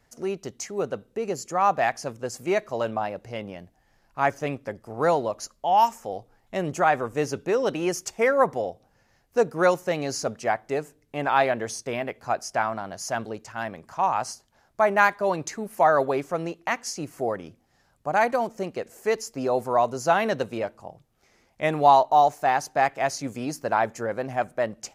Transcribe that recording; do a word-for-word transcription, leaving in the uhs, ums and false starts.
lead to two of the biggest drawbacks of this vehicle in my opinion. I think the grille looks awful and driver visibility is terrible. The grille thing is subjective, and I understand it cuts down on assembly time and cost by not going too far away from the X C forty, but I don't think it fits the overall design of the vehicle. And while all fastback S U Vs that I've driven have been